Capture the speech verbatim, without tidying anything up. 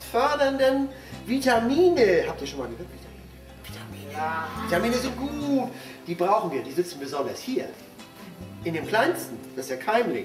fördernden Vitamine. Habt ihr schon mal gehört? Vitamine. Vitamine. Ja. Vitamine sind gut. Die brauchen wir. Die sitzen besonders hier. In dem kleinsten. Das ist der Keimling.